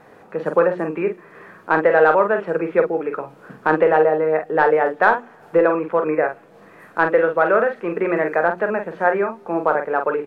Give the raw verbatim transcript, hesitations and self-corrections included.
que se puede sentir ante la labor del servicio público, ante la, le la lealtad de la uniformidad, ante los valores que imprimen el carácter necesario como para que la policía